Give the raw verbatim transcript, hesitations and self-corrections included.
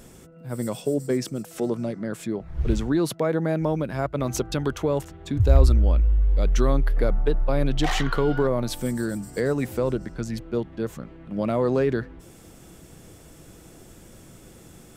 having a whole basement full of nightmare fuel. But his real Spider-Man moment happened on September twelfth, two thousand one. Got drunk, got bit by an Egyptian cobra on his finger, and barely felt it because he's built different. And one hour later,